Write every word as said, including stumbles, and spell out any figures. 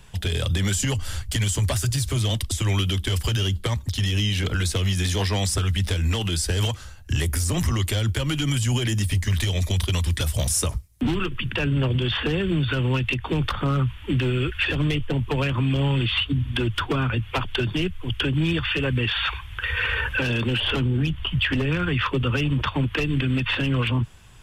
Des mesures qui ne sont pas satisfaisantes, selon le docteur Frédéric Pain, qui dirige le service des urgences à l'hôpital Nord-de-Sèvres. L'exemple local permet de mesurer les difficultés rencontrées dans toute la France. Nous, l'hôpital Nord-de-Sèvres, nous avons été contraints de fermer temporairement les sites de Thouars et de Parthenay pour tenir fait la baisse. Euh, nous sommes huit titulaires, il faudrait une trentaine de médecins urgents.